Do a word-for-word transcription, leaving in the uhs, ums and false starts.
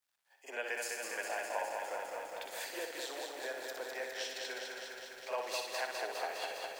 In der letzten Meta vier Episoden werden wir bei der Geschichte, glaube ich, temporeich.